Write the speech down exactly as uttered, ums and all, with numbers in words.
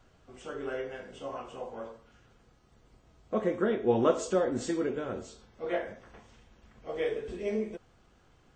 circulating it and so on and so forth. Okay, great. Well, let's start and see what it does. Okay. Okay. The, in,